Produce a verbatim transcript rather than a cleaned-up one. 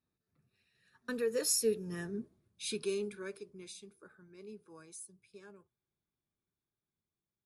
Under this pseudonym, she gained recognition for her many voice and piano performances.